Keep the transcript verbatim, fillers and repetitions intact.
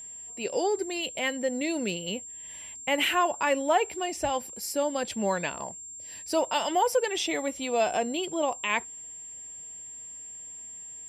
the old me and the new me, and how I like myself so much more now. So I'm also going to share with you a, a neat little act